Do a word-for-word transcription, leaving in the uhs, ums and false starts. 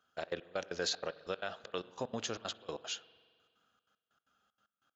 En lugar de desarrolladora, produjo muchos más juegos.